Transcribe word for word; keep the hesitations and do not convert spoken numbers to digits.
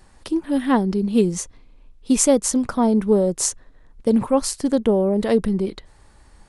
Taking her hand in his, he said some kind words, then crossed to the door and opened it.